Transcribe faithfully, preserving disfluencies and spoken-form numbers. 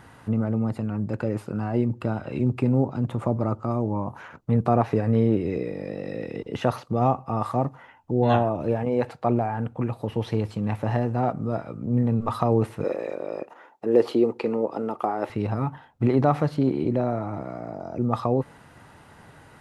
يعني معلومات عن الذكاء الاصطناعي يمكن يمكن أن تفبرك ومن طرف يعني آه، شخص ما آخر، نعم. ويعني يتطلع عن كل خصوصيتنا. فهذا ب- من المخاوف آه، التي يمكن أن نقع فيها، بالإضافة إلى المخاوف